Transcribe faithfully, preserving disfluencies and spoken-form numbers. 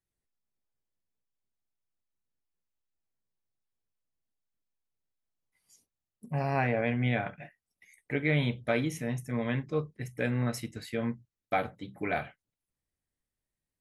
Ay, a ver, mira, creo que mi país en este momento está en una situación particular.